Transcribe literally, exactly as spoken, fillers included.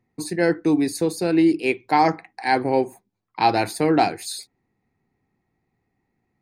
considered to be socially a cut above other soldiers.